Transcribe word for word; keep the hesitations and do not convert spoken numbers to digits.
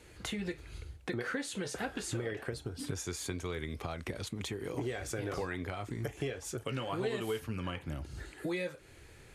to the the Mer- Christmas episode. Merry Christmas. This is scintillating podcast material. Yes, I know. Pouring coffee. Yes. Oh, no, I hold it away from the mic now. We have